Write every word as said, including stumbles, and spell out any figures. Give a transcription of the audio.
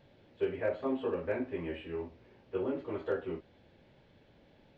So if you have some sort of venting issue, the lint's going to start to